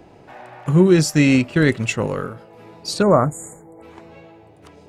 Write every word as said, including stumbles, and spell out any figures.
Who is the Kyria controller? Still us.